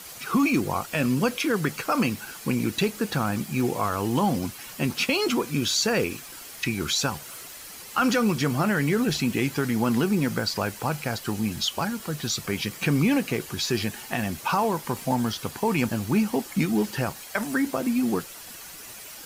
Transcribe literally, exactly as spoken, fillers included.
who you are and what you're becoming when you take the time you are alone and change what you say to yourself. I'm Jungle Jim Hunter, and you're listening to eight thirty-one Living Your Best Life podcast, where we inspire participation, communicate precision, and empower performers to podium, and we hope you will tell everybody you work with